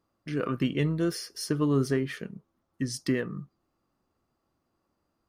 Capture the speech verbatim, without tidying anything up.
The knowledge of the Indus civilization is dim.